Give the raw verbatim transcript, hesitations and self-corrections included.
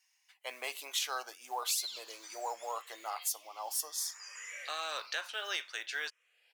and making sure that you are submitting your work and not someone else's? Uh, definitely plagiarism.